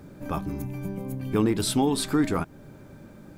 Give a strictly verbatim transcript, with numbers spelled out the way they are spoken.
button. You'll need a small screwdriver.